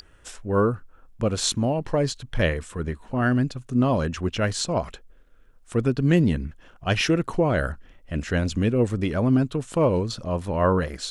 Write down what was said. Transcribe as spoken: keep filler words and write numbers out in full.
were but a small price to pay for the acquirement of the knowledge which I sought. For the dominion I should acquire and transmit over the elemental foes of our race.